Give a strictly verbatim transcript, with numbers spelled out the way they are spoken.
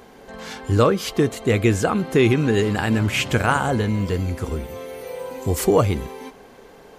leuchtet der gesamte Himmel in einem strahlenden Grün. Wo vorhin